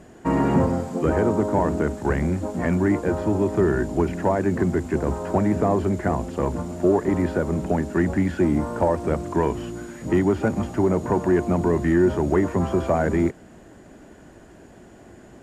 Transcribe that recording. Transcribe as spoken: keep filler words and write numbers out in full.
The head of the car theft ring, Henry Edsel the third, was tried and convicted of twenty thousand counts of four eighty-seven point three P C car theft gross. He was sentenced to an appropriate number of years away from society.